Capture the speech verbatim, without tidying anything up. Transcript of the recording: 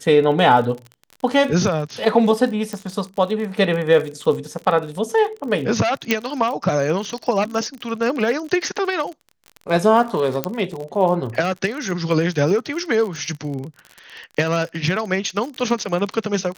ser nomeado. Porque Exato. é como você disse, as pessoas podem querer viver a vida, sua vida separada de você também. Exato, e é normal, cara. Eu não sou colado na cintura da minha mulher e não tem que ser também, não. Exato, exatamente, concordo. Ela tem os, os rolês dela e eu tenho os meus, tipo... Ela geralmente, não todo final de semana, porque eu também saio